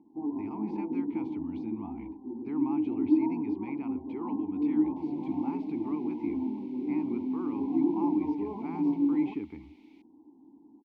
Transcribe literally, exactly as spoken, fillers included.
They always have their customers in mind. Their modular seating is made out of durable materials to last and grow with you. And with Burrow, you always get fast, free shipping.